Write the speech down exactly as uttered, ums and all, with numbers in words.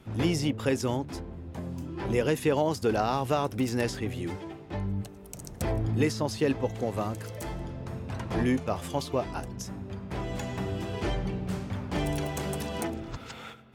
Lizzie présente les références de la Harvard Business Review. L'essentiel pour convaincre, lu par François Hatt.